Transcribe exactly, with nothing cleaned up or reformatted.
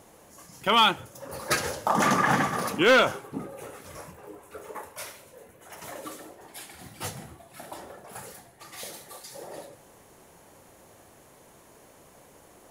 Come on. Yeah.